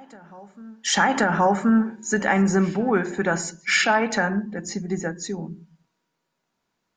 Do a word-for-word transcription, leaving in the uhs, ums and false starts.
Scheiterhaufen, Scheiterhaufen sind ein Symbol für das Scheitern der Zivilisation.